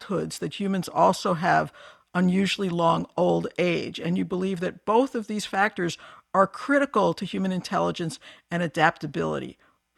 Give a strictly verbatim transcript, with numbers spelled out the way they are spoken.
adulthoods that humans also have unusually long old age, and you believe that both of these factors are critical to human intelligence and adaptability.